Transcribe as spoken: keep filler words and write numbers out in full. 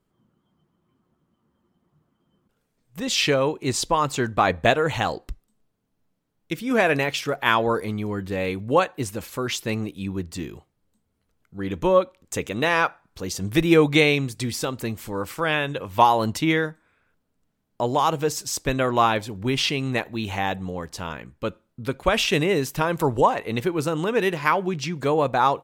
This show is sponsored by BetterHelp. If you had an extra hour in your day, what is the first thing that you would do? Read a book, take a nap, play some video games, do something for a friend, volunteer. A lot of us spend our lives wishing that we had more time. But the question is, time for what? And if it was unlimited, how would you go about